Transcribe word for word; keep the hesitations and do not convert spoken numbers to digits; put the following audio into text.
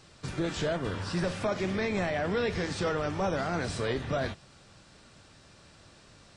Bitch ever. She's a fucking Ming hag. I really couldn't show her to my mother, honestly, but...